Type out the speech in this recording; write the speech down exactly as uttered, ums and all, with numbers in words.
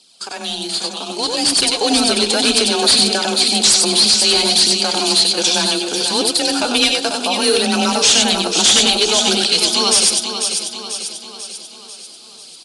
Хранение сроком годности по неудовлетворительному санитарно-техническому состоянию, санитарному содержанию производственных объектов, по выявленным нарушениям в отношении ведомых лиц было